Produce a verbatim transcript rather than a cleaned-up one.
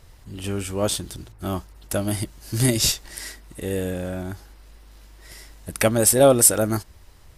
جورج واشنطن. اه تمام ماشي. آه، هتكمل اسئله ولا اسال انا؟